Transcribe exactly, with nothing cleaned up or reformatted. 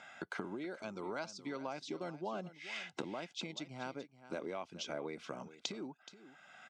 your career and the rest of your life. So you'll learn, one, the life-changing habit that we often shy away from. Two,